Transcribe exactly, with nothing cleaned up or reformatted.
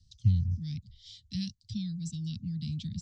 car. Right. That car was a lot more dangerous